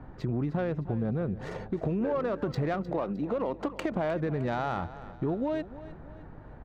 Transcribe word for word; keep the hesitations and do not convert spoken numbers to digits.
지금 우리 사회에서 보면은 공무원의 어떤 재량권 이걸 어떻게 봐야 되느냐 요거에